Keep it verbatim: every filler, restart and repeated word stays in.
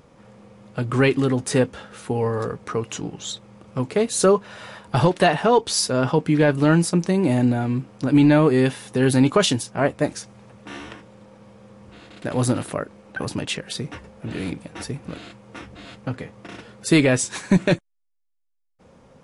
a great little tip for Pro Tools. Okay, so I hope that helps. I uh, hope you guys learned something, and um, let me know if there's any questions. Alright, thanks. That wasn't a fart. That was my chair. See? I'm doing it again. See? Look. Okay. See you guys.